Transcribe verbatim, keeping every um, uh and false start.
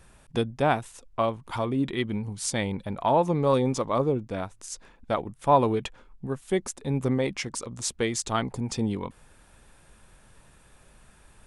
The death of Khalid ibn Hussein and all the millions of other deaths that would follow it were fixed in the matrix of the space-time continuum.